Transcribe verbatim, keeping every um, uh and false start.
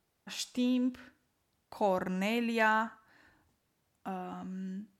timp, Cornelia um,